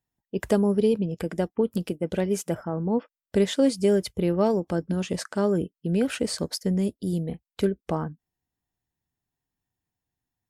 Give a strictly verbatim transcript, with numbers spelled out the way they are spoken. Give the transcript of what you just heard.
И к тому времени, когда путники добрались до холмов, пришлось сделать привал у подножия скалы, имевшей собственное имя – Тюльпан.